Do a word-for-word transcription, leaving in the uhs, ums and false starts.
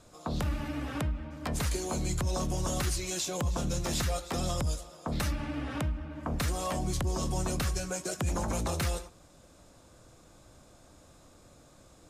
Fucking with me, call up on the Uzi and show up and then they shot that. You always pull up on your block and make that thing go grata-tat.